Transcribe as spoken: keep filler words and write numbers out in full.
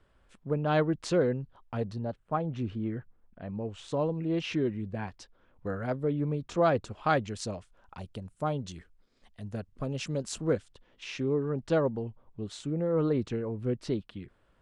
When I return, I do not find you here, I most solemnly assure you that, wherever you may try to hide yourself, I can find you, and that punishment swift, sure, and terrible will sooner or later overtake you.